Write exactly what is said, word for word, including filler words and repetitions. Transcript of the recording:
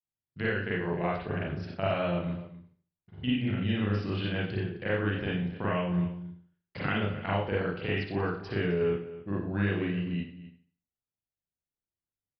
very favorable outcomes. Um, you, you know, Universal Genetic did everything from kind of out there casework to really